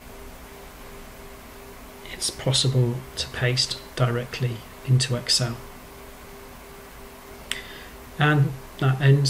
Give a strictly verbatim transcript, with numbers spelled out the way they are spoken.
it's possible to paste directly into Excel. And that ends